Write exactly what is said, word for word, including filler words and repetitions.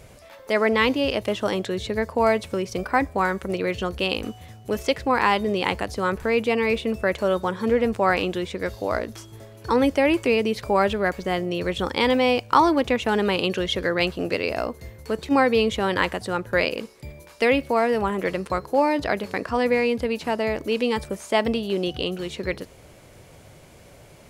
There were ninety-eight official Angel Sugar Cords released in card form from the original game, with six more added in the Aikatsu on Parade generation for a total of one hundred four Angel Sugar Cords. Only thirty-three of these cords were represented in the original anime, all of which are shown in my Angel Sugar ranking video, with two more being shown in Aikatsu on Parade. thirty-four of the one hundred four cords are different color variants of each other, leaving us with seventy unique Angel Sugar designs.